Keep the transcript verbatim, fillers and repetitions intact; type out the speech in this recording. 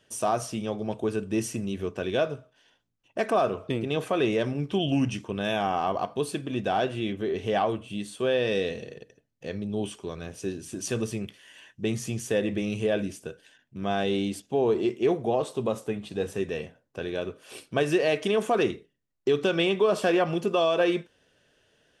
pensasse em alguma coisa desse nível, tá ligado? É claro, que Sim. nem eu falei, é muito lúdico, né? A, a possibilidade ve- real disso é, é minúscula, né? Se- se- Sendo assim, bem sincero e bem realista. Mas, pô, e- eu gosto bastante dessa ideia, tá ligado? Mas é é que nem eu falei, eu também gostaria muito da hora ir.